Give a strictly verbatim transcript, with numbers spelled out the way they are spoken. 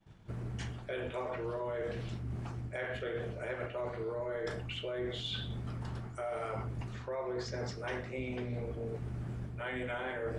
I hadn't talked to Roy. Actually, I haven't talked to Roy Slates uh, probably since nineteen ninety-nine or